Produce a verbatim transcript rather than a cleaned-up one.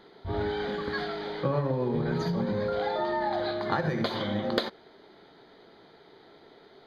Oh, that's funny. I think it's funny.